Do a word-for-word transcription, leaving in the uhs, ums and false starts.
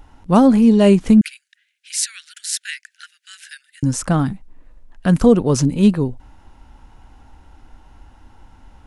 While he lay thinking, he saw a little speck up above him in the sky, and thought it was an eagle.